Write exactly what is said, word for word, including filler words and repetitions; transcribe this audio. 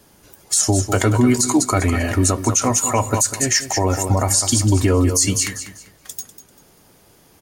Svou pedagogickou kariéru započal v chlapecké škole v Moravských Budějovicích.